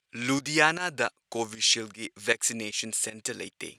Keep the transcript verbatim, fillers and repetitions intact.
ꯂꯨꯙꯤꯌꯥꯅꯥꯗ ꯀꯣꯚꯤꯁꯤꯜꯒꯤ vaccination centre ꯂꯩꯇꯦ꯫